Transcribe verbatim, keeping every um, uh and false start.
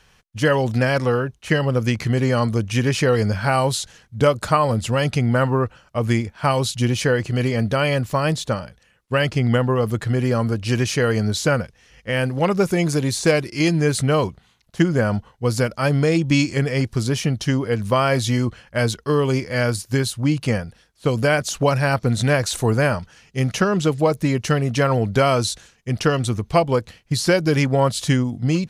Gerald Nadler, chairman of the Committee on the Judiciary in the House, Doug Collins, ranking member of the House Judiciary Committee, and Dianne Feinstein, ranking member of the Committee on the Judiciary in the Senate. And one of the things that he said in this note to them was that I may be in a position to advise you as early as this weekend. So that's what happens next for them. In terms of what the Attorney General does in terms of the public, he said that he wants to meet